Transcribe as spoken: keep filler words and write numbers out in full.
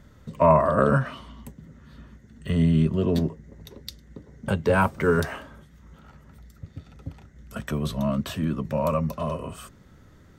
are a little adapter that goes on to the bottom of